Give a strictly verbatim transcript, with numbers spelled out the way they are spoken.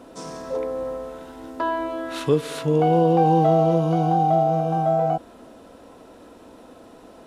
for fall.